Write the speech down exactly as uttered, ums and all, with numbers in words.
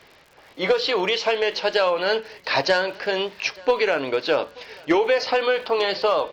이것이 우리 삶에 찾아오는 가장 큰 축복이라는 거죠. 욥의 삶을 통해서